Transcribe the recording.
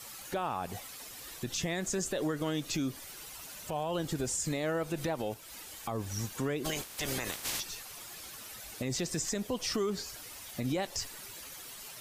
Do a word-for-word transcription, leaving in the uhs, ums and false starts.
God, the chances that we're going to fall into the snare of the devil are greatly diminished. And it's just a simple truth, and yet